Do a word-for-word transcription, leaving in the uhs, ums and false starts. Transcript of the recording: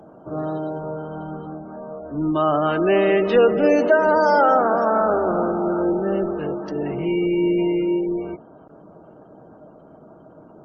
माने जब दान कतही